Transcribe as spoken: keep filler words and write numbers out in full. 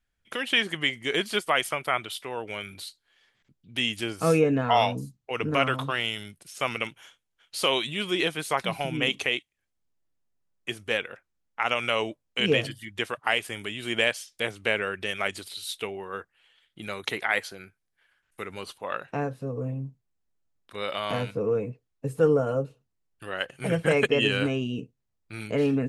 Cream cheese could be good. It's just like sometimes the store ones be Oh just yeah, off, no, or the no. buttercream. Some of them. So usually, if it's like a homemade Mhm. cake, it's better. I don't know if they Yeah. just use different icing, but usually that's that's better than like just a store, you know, cake icing for the most part. Absolutely. But um, Absolutely. It's the love right, and the fact that it's yeah. made. Mm. It ain't been